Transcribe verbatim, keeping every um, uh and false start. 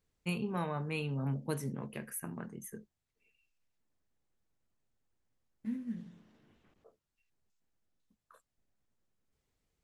ね、今はメインはもう個人のお客様です。うん